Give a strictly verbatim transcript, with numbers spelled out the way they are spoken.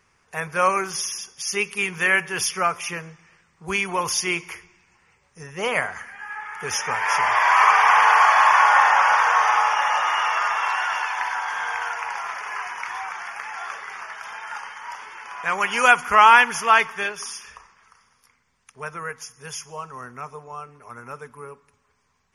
and those seeking their destruction, we will seek their destruction. Now, when you have crimes like this, whether it's this one or another one on another group,